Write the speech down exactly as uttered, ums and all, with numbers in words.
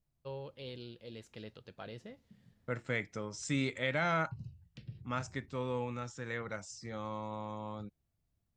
el, el esqueleto, ¿te parece? Perfecto. Sí, era más que todo una celebración